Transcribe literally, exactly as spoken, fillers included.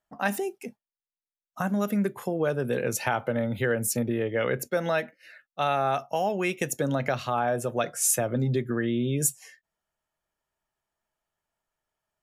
I think I'm loving the cool weather that is happening here in San Diego. It's been like uh, all week. It's been like a highs of like seventy degrees.